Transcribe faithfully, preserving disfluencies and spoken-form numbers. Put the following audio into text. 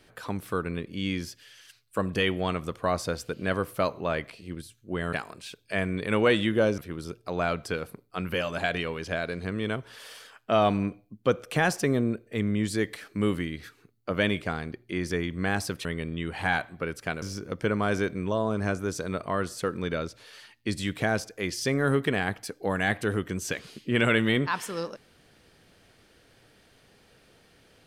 comfort and an ease from day one of the process that never felt like he was wearing a challenge. And in a way, you guys, he was allowed to unveil the hat he always had in him, you know? Um, but casting in a music movie of any kind is a massive wearing a new hat, but it's kind of epitomize it. And La La Land has this, and ours certainly does, is do you cast a singer who can act or an actor who can sing? You know what I mean? Absolutely.